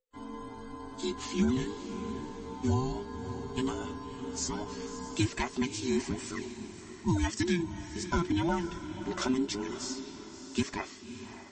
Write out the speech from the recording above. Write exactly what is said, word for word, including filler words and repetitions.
Keep fueling your inner self. If that makes you feel free, all you have to do is open your mind and come and join us. Give that.